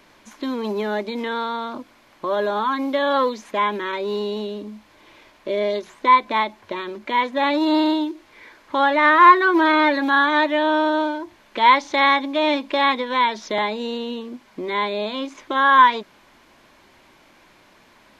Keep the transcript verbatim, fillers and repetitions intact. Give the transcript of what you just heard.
Sunyodno Holando Samai Összetettem kezeim, hol állom el mára, kesergő kedveseim, nehéz fáj.